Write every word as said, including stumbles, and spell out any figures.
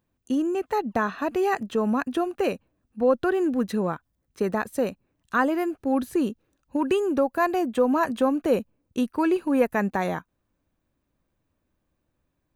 ᱤᱧ ᱱᱮᱛᱟᱨ ᱰᱟᱦᱟᱨ ᱨᱮᱭᱟᱜ ᱡᱚᱢᱟᱜ ᱡᱚᱢᱛᱮ ᱵᱚᱛᱚᱨᱤᱧ ᱵᱩᱡᱷᱟᱹᱣᱟ ᱪᱮᱫᱟᱜ ᱥᱮ ᱟᱞᱮᱨᱮᱱ ᱯᱩᱲᱥᱤ ᱦᱩᱰᱤᱧ ᱫᱳᱠᱟᱱ ᱨᱮ ᱡᱚᱢᱟᱜ ᱡᱚᱢᱛᱮ ᱤᱼᱠᱳᱞᱤ ᱦᱩᱭ ᱟᱠᱟᱱ ᱛᱟᱭᱟ ᱾